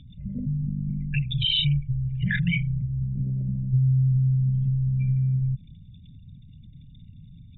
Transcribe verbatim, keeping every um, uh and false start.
Un guichet fermé.